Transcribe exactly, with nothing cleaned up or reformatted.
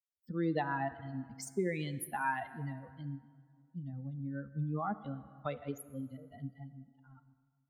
through that and experience that, you know, and, you know, when you're, when you are feeling quite isolated and, and um,